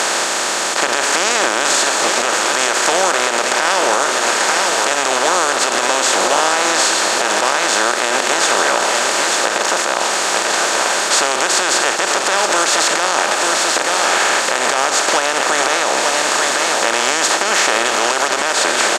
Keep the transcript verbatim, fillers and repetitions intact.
to diffuse the authority and the power in the words of the most wise advisor in Israel, Ahithophel. So this is Ahithophel versus God. And God's plan prevailed. And he used Hushai to deliver the message.